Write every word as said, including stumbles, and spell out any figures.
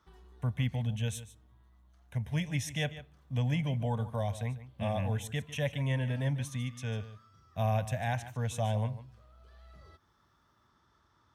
for people to just completely skip the legal border crossing, uh, mm-hmm. or skip checking in at an embassy to uh, to ask for asylum.